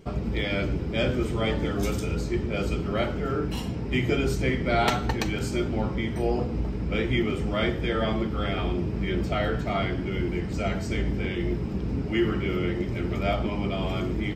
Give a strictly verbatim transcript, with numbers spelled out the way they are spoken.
And Ed was right there with us. He, as a director, he could have stayed back and just sent more people, but he was right there on the ground the entire time doing the exact same thing we were doing. And from that moment on, he